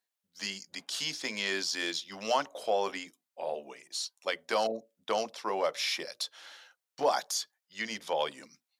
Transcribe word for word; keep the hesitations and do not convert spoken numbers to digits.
the the key thing is is you want quality always. Like don't don't throw up shit, but you need volume.